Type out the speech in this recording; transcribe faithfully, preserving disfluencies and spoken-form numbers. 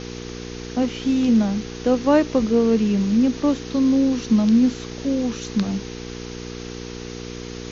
Афина, давай поговорим, мне просто нужно, мне скучно.